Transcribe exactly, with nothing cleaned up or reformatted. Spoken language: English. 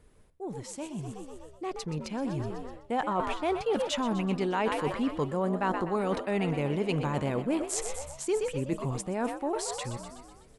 All the same, let me tell you, there are plenty of charming and delightful people going about the world earning their living by their wits, simply because they are forced to.